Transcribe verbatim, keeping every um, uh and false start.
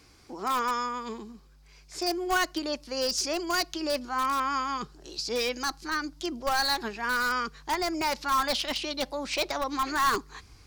Oh, c'est moi qui l'ai fait, c'est moi qui les vends, et c'est ma femme qui boit l'argent. Allez, venez, le chercher des couchettes à vos mamans.